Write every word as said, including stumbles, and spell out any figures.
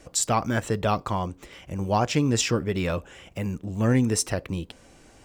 stop method dot com and watching this short video and learning this technique,